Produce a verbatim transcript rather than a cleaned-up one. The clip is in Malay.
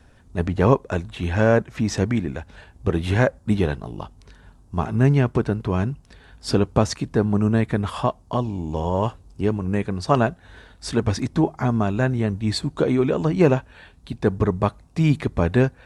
Nabi jawab, al-jihad fi sabilillah, berjihad di jalan Allah. Maknanya apa tuan-tuan? Selepas kita menunaikan hak Allah, ya, menunaikan salat, selepas itu amalan yang disukai oleh Allah ialah kita berbakti kepada